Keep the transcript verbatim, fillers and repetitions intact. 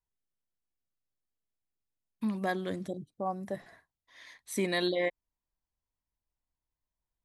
Mm, bello, interessante. Sì, nelle...